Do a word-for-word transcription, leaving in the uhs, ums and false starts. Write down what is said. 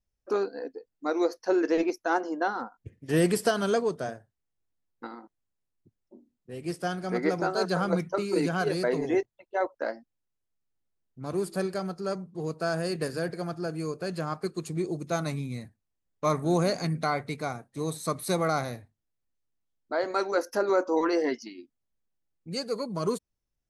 तो मरुस्थल रेगिस्तान ही ना। रेगिस्तान अलग होता है। हाँ, रेगिस्तान का मतलब होता है जहाँ मिट्टी, जहाँ रेत हो। रेत में क्या उगता है? मरुस्थल का मतलब होता है, डेजर्ट का मतलब ये होता है जहाँ पे कुछ भी उगता नहीं है, और वो है अंटार्कटिका जो सबसे बड़ा है। भाई मरुस्थल वह थोड़े है जी। ये देखो मरु